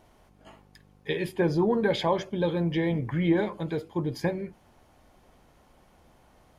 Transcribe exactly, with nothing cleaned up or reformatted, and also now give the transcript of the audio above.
Er ist der Sohn der Schauspielerin Jane Greer und des Produzenten